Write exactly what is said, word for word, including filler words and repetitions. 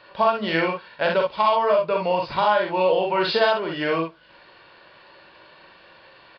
upon you, and the power of the Most High will overshadow you.